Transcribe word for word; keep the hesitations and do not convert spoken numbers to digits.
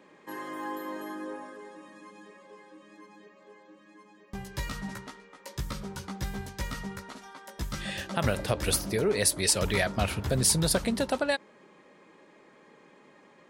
हाम्रा थप प्रस्तुतिहरू SBS audio app मार्फत पनि सुन्न सकिन्छ। तपाईले